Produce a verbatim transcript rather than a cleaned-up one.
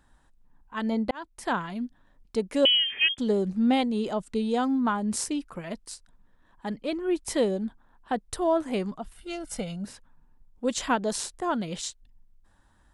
And in that time, the girl learned many of the young man's secrets, and in return had told him a few things which had astonished